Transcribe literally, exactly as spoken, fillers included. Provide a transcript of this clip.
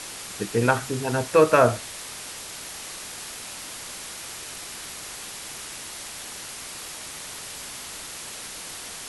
C'était l'artisanat total.